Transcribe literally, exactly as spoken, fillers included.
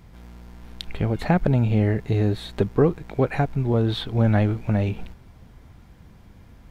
Okay, what's happening here is the bro what happened was when I when I